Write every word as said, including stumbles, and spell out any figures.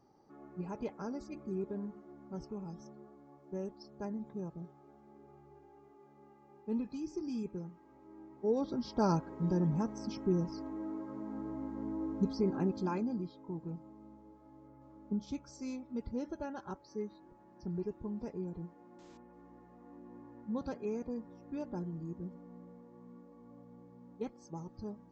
Sie hat dir alles gegeben, was du hast, selbst deinen Körper. Wenn du diese Liebe groß und stark in deinem Herzen spürst, gib sie in eine kleine Lichtkugel und schick sie mit Hilfe deiner Absicht zum Mittelpunkt der Erde. Mutter Erde spürt deine Liebe. Jetzt warte